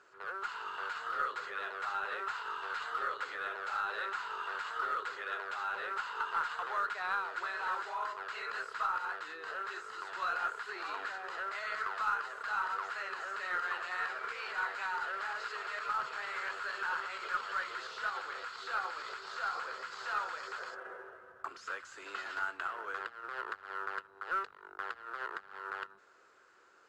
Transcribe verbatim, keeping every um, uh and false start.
Girl, look at that body. Girl, look at that body. Girl, look at that body. I work out when I walk in the spot. This is what I see. Everybody stops and is staring at me. I got passion in my pants and I ain't afraid to show it, show it, show it, show it. I'm sexy and I know it.